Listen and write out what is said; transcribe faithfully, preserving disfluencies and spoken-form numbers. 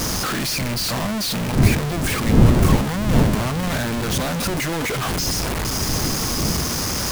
increasing in size and located between Montgomery, Alabama, and Atlanta, Georgia.